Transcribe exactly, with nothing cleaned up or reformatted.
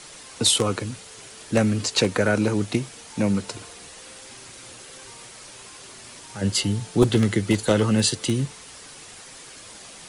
እሷ ግን ለምን ትቸገራለህ ውዴ ነው የምትለው አንቺ ውድ ምግብ ቤት ካልሆነ ስትይ